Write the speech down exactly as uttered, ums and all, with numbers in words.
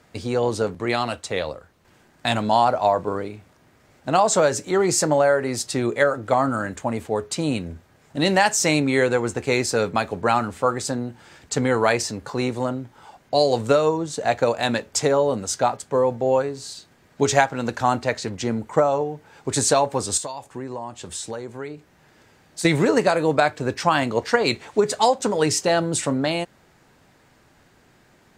heels of Breonna Taylor and Ahmaud Arbery, and also has eerie similarities to Eric Garner in twenty fourteen. And in that same year, there was the case of Michael Brown in Ferguson, Tamir Rice in Cleveland. All of those echo Emmett Till and the Scottsboro Boys, which happened in the context of Jim Crow, which itself was a soft relaunch of slavery. So you've really got to go back to the triangle trade, which ultimately stems from man